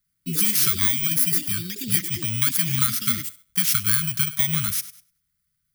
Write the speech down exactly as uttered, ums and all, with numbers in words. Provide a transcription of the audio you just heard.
जी सगळ्या वैशिष्ट्य हे कुटुंबाचे मूळ असतात ते सगळ्या भितर कॉमन असतात.